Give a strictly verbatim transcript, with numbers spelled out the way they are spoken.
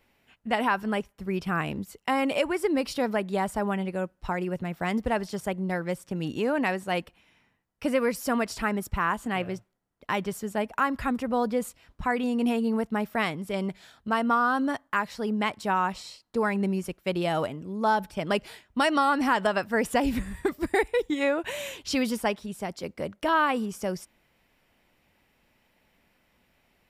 That happened like three times. And it was a mixture of like, yes, I wanted to go party with my friends, but I was just like nervous to meet you. And I was like, because there was so much time has passed and yeah. I was, I just was like, I'm comfortable just partying and hanging with my friends. And my mom actually met Josh during the music video and loved him. Like my mom had love at first sight for, for you. She was just like, he's such a good guy. He's so